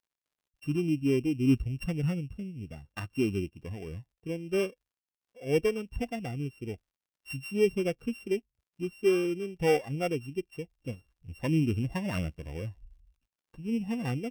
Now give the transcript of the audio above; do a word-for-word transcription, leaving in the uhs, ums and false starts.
기르미디어도 늘 동참을 하는 편입니다. 악기를 들기도 하고요. 그런데 얻어는 표가 많을수록 지지의 세가 클수록 뉴스는 더 악랄해지겠죠. 네. 서민들은 화가 많이 났더라고요. 그분이 화가 안 났,